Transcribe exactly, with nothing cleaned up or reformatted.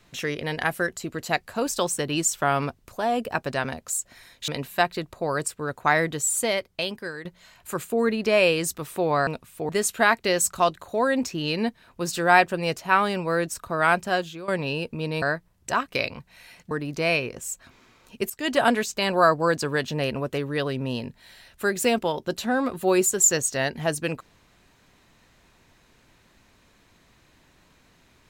in an effort to protect coastal cities from plague epidemics. Infected ports were required to sit anchored for forty days before. For this practice, called quarantine, was derived from the Italian words quaranta giorni, meaning docking, forty days. It's good to understand where our words originate and what they really mean. For example, the term voice assistant has been